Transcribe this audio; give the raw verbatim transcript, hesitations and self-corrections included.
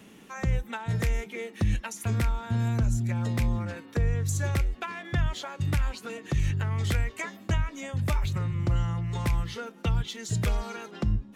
Навеки остальное разговоры. Ты все поймешь однажды, а уже когда не важно, но может очень скоро.